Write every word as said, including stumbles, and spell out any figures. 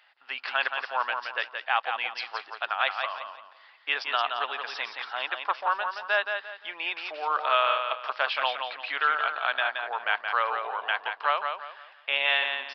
the kind of performance that Apple needs for an iPhone is not really the same kind of performance that you need for a professional computer, an iMac or Mac Pro or MacBook Pro. And